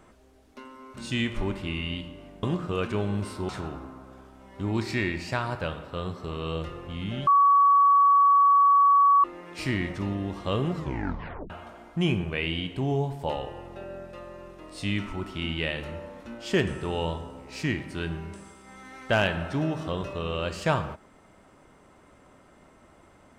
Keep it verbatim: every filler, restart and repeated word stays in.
须菩提，恒河中所属，如是沙等恒河于是诸恒河，宁为多否？须菩提言：甚多，世尊。但诸恒河上